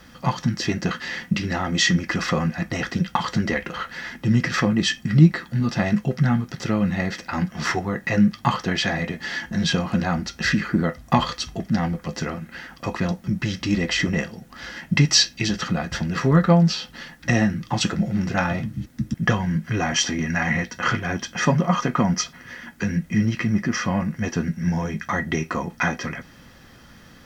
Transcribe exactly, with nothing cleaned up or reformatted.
achtentwintig dynamische microfoon uit negentien achtendertig. De microfoon is uniek omdat hij een opnamepatroon heeft aan voor- en achterzijde, een zogenaamd figuur acht opnamepatroon, ook wel bidirectioneel. Dit is het geluid van de voorkant en als ik hem omdraai, dan luister je naar het geluid van de achterkant. Een unieke microfoon met een mooi art deco uiterlijk.